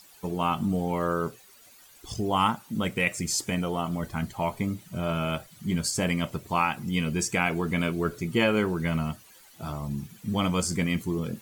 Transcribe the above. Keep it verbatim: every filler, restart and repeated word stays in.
a lot more plot. Like they actually spend a lot more time talking, uh, you know, setting up the plot. You know, this guy, we're going to work together. We're going to, um, one of us is going to influence,